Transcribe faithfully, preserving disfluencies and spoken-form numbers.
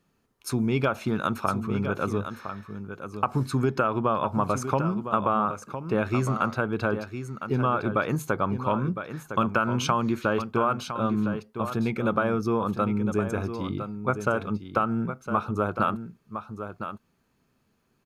zu mega vielen Anfragen führen wird. Also, wird. Also ab und zu wird darüber auch mal was kommen, aber was kommen, der Riesenanteil wird halt Riesenanteil immer wird halt über Instagram immer kommen über Instagram und dann kommen, schauen die vielleicht dort, ähm, die vielleicht dort auf den Link in der Bio so und dann sehen sie halt die Website und dann machen sie halt eine Anfrage.